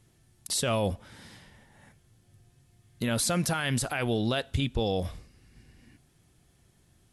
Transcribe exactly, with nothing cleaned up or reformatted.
So, you know, sometimes I will let people